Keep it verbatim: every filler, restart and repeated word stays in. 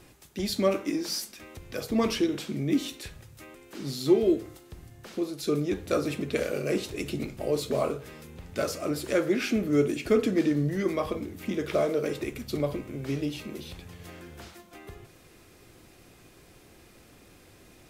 Diesmal ist das Nummernschild nicht so positioniert, dass ich mit der rechteckigen Auswahl das alles erwischen würde. Ich könnte mir die Mühe machen, viele kleine Rechtecke zu machen, will ich nicht.